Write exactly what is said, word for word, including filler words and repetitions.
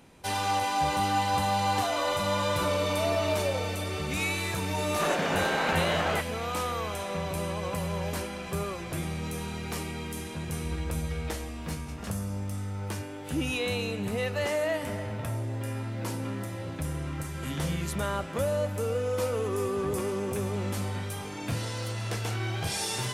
He ain't heavy, he's my brother.